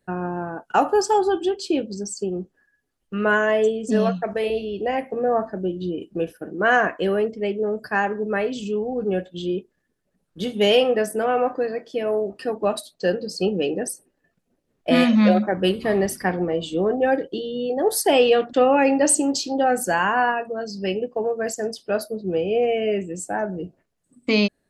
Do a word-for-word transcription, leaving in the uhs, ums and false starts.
a alcançar os objetivos, assim. Mas eu Sim. acabei, né, como eu acabei de me formar, eu entrei num cargo mais júnior de, de vendas, não é uma coisa que eu, que eu gosto tanto, assim, vendas. Eu Uhum. acabei entrando nesse cargo mais júnior e não sei, eu tô ainda sentindo as águas, vendo como vai ser nos próximos meses, sabe?